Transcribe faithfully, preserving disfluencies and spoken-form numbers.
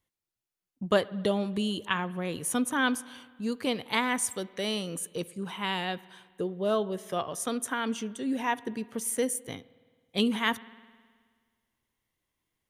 but don't be irate. Sometimes you can ask for things if you have the wherewithal. Sometimes you do, you have to be persistent and you have